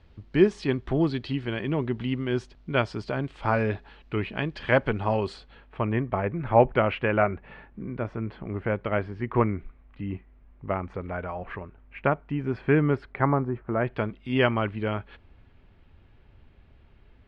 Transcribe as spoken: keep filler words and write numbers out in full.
ein bisschen positiv in Erinnerung geblieben ist, das ist ein Fall durch ein Treppenhaus von den beiden Hauptdarstellern. Das sind ungefähr dreißig Sekunden, die waren es dann leider auch schon. Statt dieses Filmes kann man sich vielleicht dann eher mal wieder